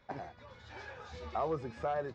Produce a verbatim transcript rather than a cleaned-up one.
I was excited